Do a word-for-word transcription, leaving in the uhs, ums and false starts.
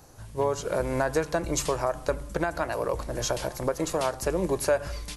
որ նա ջրտան ինչ որ հարց բնական է որ օգնել է շատ հարցում, բայց ինչ որ հարցերում գուցե